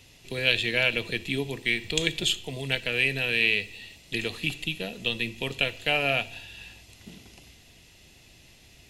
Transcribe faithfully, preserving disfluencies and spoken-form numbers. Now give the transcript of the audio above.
pueda llegar al objetivo, porque todo esto es como una cadena de, de logística donde importa cada